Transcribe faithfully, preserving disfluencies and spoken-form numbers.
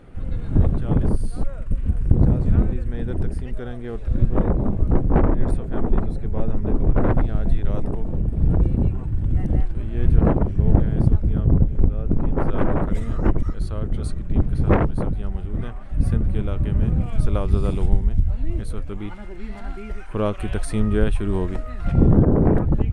चालीस पचास फैमिलीज़ में इधर तकसीम करेंगे और तकरीबन डेढ़ सौ फैमिलीज़ उसके बाद हमने कवर करनी है आज ही रात को। तो ये जो लोग हैं इस वक्त यहाँ अपनी इमदाद के इंतज़ार में खड़े हैं। एस आर ट्रस्ट की टीम के साथ हम इस वक्त यहाँ मौजूद हैं सिंध के इलाके में सैलाबज़दा लोगों में। इस वक्त अभी खुराक की तकसीम जो है शुरू होगी।